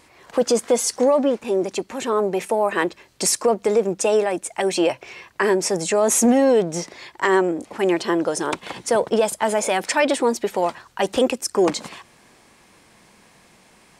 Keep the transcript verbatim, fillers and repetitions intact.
which is the scrubby thing that you put on beforehand to scrub the living daylights out of you, um, so that you're all smooth um, when your tan goes on. So yes, as I say, I've tried it once before. I think it's good.